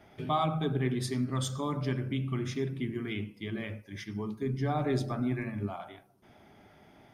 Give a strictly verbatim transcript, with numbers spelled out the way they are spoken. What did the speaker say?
Sulle palpebre gli sembrò scorgere piccoli cerchi violetti, elettrici, volteggiare e svanire nell'aria.